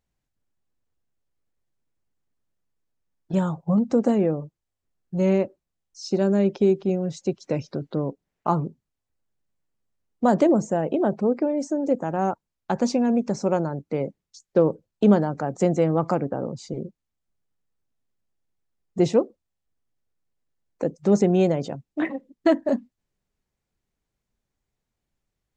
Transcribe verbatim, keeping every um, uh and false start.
いや、本当だよ。ね。知らない経験をしてきた人と会う。まあでもさ、今東京に住んでたら、私が見た空なんて、きっと今なんか全然わかるだろうし。でしょ？だってどうせ見えないじゃん。